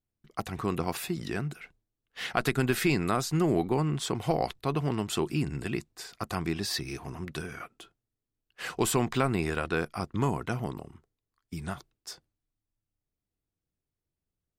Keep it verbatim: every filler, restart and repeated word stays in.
att han kunde ha fiender. Att det kunde finnas någon som hatade honom så innerligt att han ville se honom död. Och som planerade att mörda honom i natt.